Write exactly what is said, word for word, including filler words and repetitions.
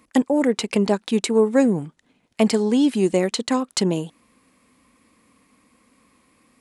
an order to conduct you to a room and to leave you there to talk to me.